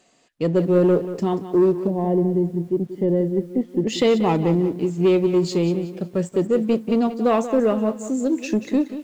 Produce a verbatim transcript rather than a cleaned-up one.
Ya da böyle tam uyku halinde izlediğim çerezlik bir sürü şey var benim izleyebileceğim kapasitede. Bir, bir noktada aslında rahatsızım çünkü